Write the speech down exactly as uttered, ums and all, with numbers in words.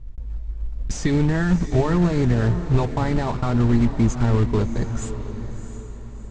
Sooner or later, they'll find out how to read these hieroglyphics.